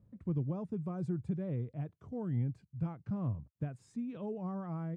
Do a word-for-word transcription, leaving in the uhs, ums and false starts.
With a wealth advisor today at corient dot com. That's C O R I